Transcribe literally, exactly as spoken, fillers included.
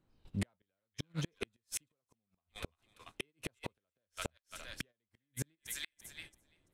Gabi la raggiunge e gesticola come un matto. Erika scuote la testa. Pierre Grizzly